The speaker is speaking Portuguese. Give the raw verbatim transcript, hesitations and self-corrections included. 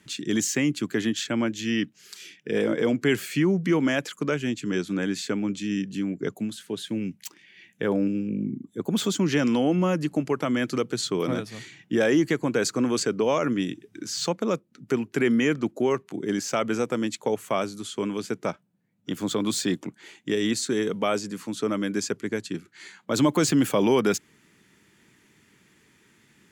Ele sente o que a gente chama de... É, é um perfil biométrico da gente mesmo, né? Eles chamam de... de um, é como se fosse um... É, um, é como se fosse um genoma de comportamento da pessoa, né? E aí, o que acontece? Quando você dorme, só pela, pelo tremer do corpo, ele sabe exatamente qual fase do sono você está, em função do ciclo. E é isso é a base de funcionamento desse aplicativo. Mas uma coisa que você me falou... Dessa